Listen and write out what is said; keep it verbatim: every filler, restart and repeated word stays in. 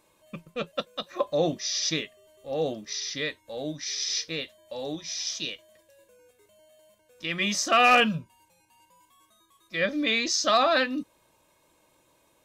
Oh shit. Oh shit. Oh shit. Oh shit. Give me sun! Give me sun!